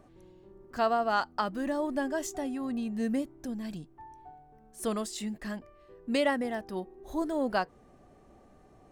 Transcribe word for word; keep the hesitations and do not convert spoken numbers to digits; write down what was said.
川は油を流したようにぬめっとなり、その瞬間メラメラと炎が